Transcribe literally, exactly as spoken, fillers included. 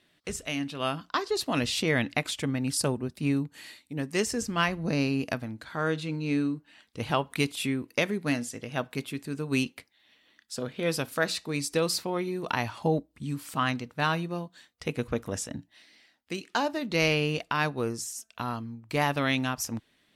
It's Angela. I just want to share an extra mini-sode with you. You know, this is my way of encouraging you to help get you every Wednesday to help get you through the week. So here's a fresh squeezed dose for you. I hope you find it valuable. Take a quick listen. The other day, I was um, gathering up some